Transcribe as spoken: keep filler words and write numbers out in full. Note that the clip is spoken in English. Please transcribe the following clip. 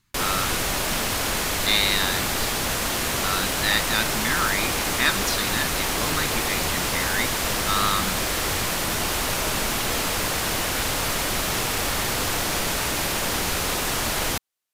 Uh, and uh, that documentary, if you haven't seen it, it will make you hate Jim Carrey. Um,